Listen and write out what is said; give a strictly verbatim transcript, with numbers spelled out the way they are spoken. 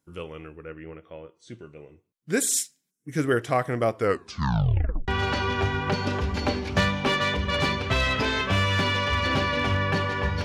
villain or whatever you want to call it, super villain. This, because we were talking about the...